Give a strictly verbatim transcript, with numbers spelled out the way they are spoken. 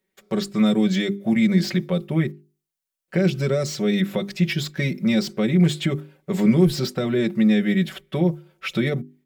в простонародье куриной слепотой, каждый раз своей фактической неоспоримостью вновь заставляет меня верить в то, что я